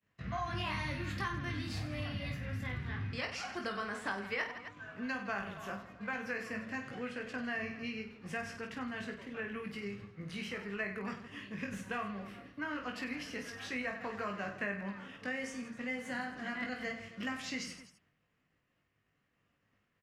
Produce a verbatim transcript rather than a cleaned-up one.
O nie, już tam byliśmy i jest następna. Jak się podoba na salwie? No bardzo. Bardzo jestem tak urzeczona i zaskoczona, że tyle ludzi dzisiaj wyległo z domów. No oczywiście sprzyja pogoda temu. To jest impreza naprawdę dla wszystkich.